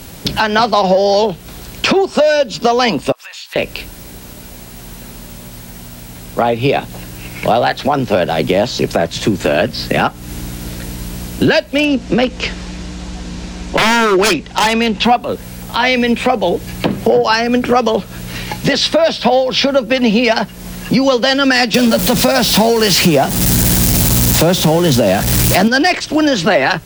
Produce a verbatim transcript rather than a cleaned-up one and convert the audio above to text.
another hole two-thirds the length of this stick. Right here. Well, that's one-third, I guess, if that's two-thirds, yeah. Let me make... Oh, wait, I'm in trouble. I am in trouble. Oh, I am in trouble. This first hole should have been here. You will then imagine that the first hole is here. First hole is there. And the next one is there.